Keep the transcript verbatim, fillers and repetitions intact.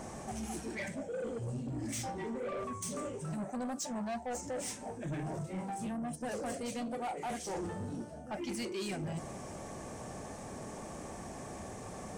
でもこの街もね、こうやっていろんな人でこうやってイベントがあると活気づいていいよね。